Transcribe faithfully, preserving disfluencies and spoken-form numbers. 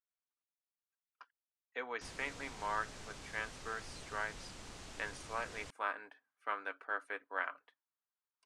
It was faintly marked with transverse stripes and slightly flattened from the perfid round.